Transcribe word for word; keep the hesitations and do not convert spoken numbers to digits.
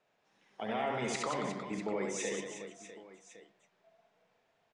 An army is coming, the boy said.